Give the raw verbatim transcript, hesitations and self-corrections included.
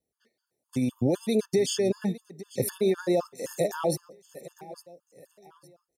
the waiting edition. If anybody else has